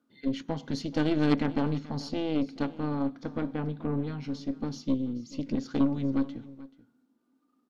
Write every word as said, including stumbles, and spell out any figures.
Et je pense que si tu arrives avec un permis français et que t'as pas, que t'as pas le permis colombien, je sais pas si, si te laisserait louer une voiture.